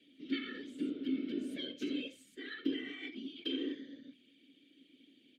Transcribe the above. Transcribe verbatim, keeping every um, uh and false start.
So chase somebody else.